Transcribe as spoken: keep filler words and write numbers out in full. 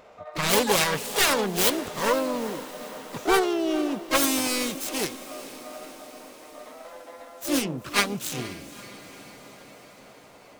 改了少年头空悲切，进汤匙